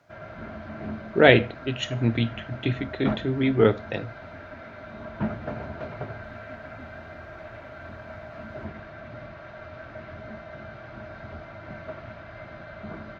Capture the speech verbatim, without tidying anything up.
Right, it shouldn't be too difficult to rework then.